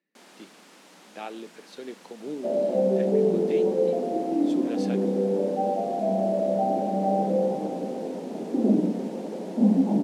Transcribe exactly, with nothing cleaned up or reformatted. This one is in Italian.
dalle persone comuni ai potenti sulla salute.